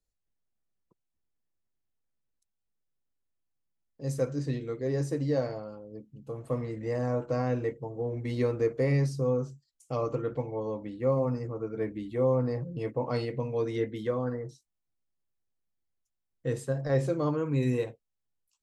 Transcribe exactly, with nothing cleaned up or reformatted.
Exacto, si yo lo que haría sería de pronto un familiar, tal, le pongo un billón de pesos, a otro le pongo dos billones, otro tres billones, ahí le pongo, ahí le pongo diez billones. Esa, esa es más o menos mi idea.